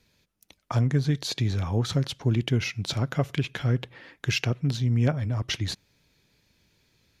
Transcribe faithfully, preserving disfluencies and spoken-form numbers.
Angesichts dieser haushaltspolitischen Zaghaftigkeit gestatten Sie mir eine abschließende